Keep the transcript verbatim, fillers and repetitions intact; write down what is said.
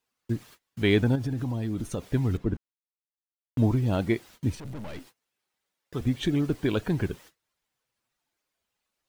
വേദനാജനകമായ ഒരു സത്യം വെളിപ്പെടുത്തി. മുറിയാകെ നിശബ്ദമായി. പ്രതീക്ഷകളുടെ തിളക്കം കെടുത്തി.